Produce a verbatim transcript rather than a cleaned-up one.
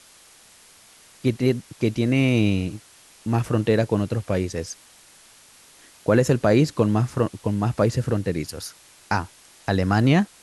que, tie- que tiene más frontera con otros países. ¿Cuál es el país con más, fron- con más países fronterizos? A, Alemania.